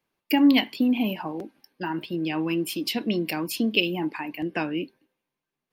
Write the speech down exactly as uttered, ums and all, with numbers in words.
今日天氣好，藍田游泳池出面九千幾人排緊隊